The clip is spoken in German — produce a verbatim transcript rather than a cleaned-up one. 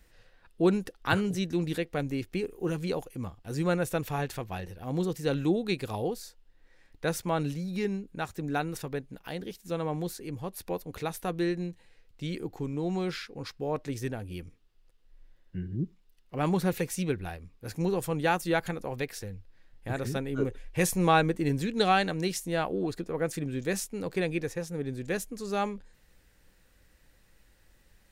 und Ansiedlung direkt beim D F B oder wie auch immer. Also wie man das dann halt verwaltet. Aber man muss aus dieser Logik raus, dass man Ligen nach den Landesverbänden einrichtet, sondern man muss eben Hotspots und Cluster bilden, die ökonomisch und sportlich Sinn ergeben. Mhm. Aber man muss halt flexibel bleiben. Das muss auch von Jahr zu Jahr kann das auch wechseln. Ja, okay. Dass dann eben Hessen mal mit in den Süden rein, am nächsten Jahr, oh, es gibt aber ganz viel im Südwesten, okay, dann geht das Hessen mit den Südwesten zusammen.